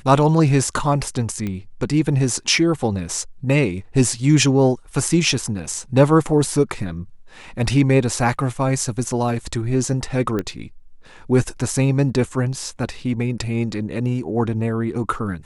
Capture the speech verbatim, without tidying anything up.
Not only his constancy, but even his cheerfulness, nay, his usual facetiousness, never forsook him, and he made a sacrifice of his life to his integrity, with the same indifference that he maintained in any ordinary occurrence.